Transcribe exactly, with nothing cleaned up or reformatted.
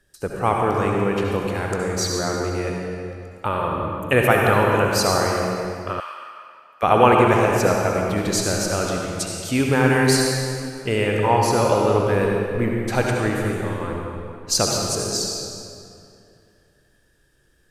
the proper language and vocabulary surrounding it. Um, and if I don't, then I'm sorry. Um, but I want to give a heads up that we do discuss L G B T Q matters, and also a little bit, we touch briefly on substances.